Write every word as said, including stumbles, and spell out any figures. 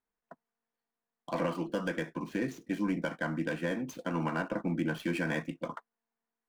El resultat d'aquest procés és un intercanvi de gens anomenat recombinació genètica.